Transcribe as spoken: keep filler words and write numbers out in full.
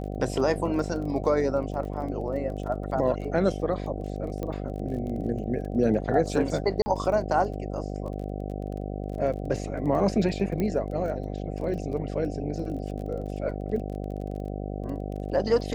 بس الايفون مثلا مقيد، انا مش عارف اعمل اغنيه، مش عارف اعمل ايه. انا الصراحه بص انا الصراحه من, من يعني حاجات شايفها دي مؤخرا اتعالجت اصلا. آه بس ما انا اصلا شايفها ميزه اه يعني عشان الفايلز، نظام الفايلز اللي نزل في, في ابل. لا دلوقتي